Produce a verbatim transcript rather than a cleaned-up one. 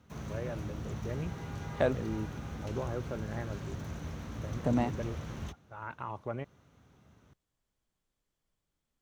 الطبيعيه اللي قدامي حلو الموضوع هيوصل لنهايه مسدوده. تمام. عقلانيه